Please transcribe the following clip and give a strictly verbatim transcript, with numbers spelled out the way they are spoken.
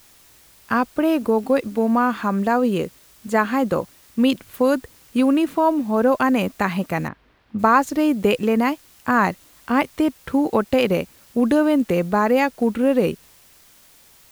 ᱟᱯᱲᱮ ᱜᱚᱜᱚᱡ ᱵᱳᱢᱟ ᱦᱟᱢᱞᱟᱣᱤᱭᱟᱹ, ᱡᱟᱦᱟᱸᱭ ᱫᱚ ᱢᱤᱫ ᱯᱷᱟᱹᱫᱽ ᱤᱭᱩᱱᱤᱯᱷᱚᱨᱢ ᱦᱚᱨᱚᱜ ᱟᱱᱮ ᱛᱟᱦᱮᱸ ᱠᱟᱱᱟ, ᱵᱟᱥ ᱨᱮᱭ ᱫᱮᱡ ᱞᱮᱱᱟᱭ ᱟᱨ ᱟᱡᱛᱮ ᱴᱷᱩᱼᱚᱴᱮᱡ ᱨᱮ ᱩᱰᱟᱹᱣ ᱮᱱᱛᱮ ᱵᱟᱨᱭᱟ ᱠᱩᱴᱨᱟᱹ ᱨᱮᱭ